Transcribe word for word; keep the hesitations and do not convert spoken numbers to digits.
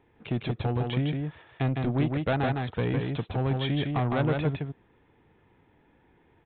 Key topology and the weak Banach space topology are relatively